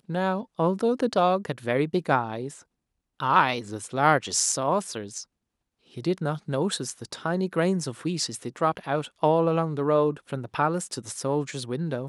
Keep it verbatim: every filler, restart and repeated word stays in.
Now, although the dog had very big eyes, eyes as large as saucers, he did not notice the tiny grains of wheat as they dropped out all along the road from the palace to the soldier's window.